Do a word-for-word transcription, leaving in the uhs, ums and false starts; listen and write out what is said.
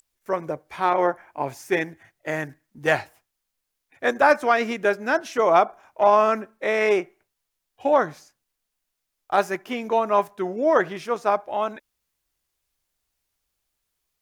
from the power of sin and death. And that's why he does not show up on a horse as a king going off to war. He shows up on